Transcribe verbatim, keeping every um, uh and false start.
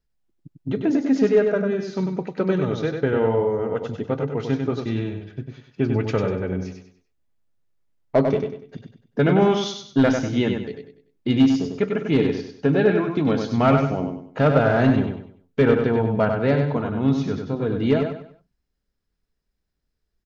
Yo pensé que sería tal vez un poquito menos, ¿eh? Pero ochenta y cuatro por ciento sí, sí es mucho la diferencia. Ok, tenemos la siguiente. Y dice, ¿qué prefieres? ¿Tener el último smartphone cada año, pero te bombardean con anuncios todo el día?